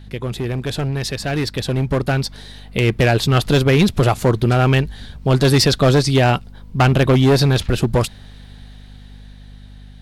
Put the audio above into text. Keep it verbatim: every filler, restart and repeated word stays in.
que considerem que són necessaris, que són importants eh, per als nostres veïns, pues, afortunadament moltes d'aquestes coses ja van recollides en els pressupostos.